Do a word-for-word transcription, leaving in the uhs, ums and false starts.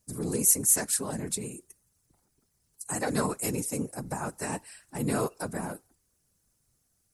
releasing sexual energy. I don't know anything about that. I know about